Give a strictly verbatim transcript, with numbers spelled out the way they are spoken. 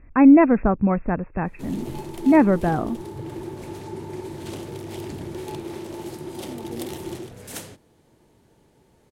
I never felt more satisfaction. Never, Belle.